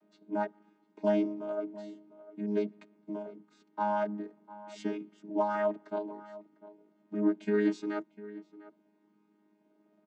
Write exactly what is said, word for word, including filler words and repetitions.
Not plain mugs, unique mugs, odd shapes, wild colors. We were curious enough, curious enough.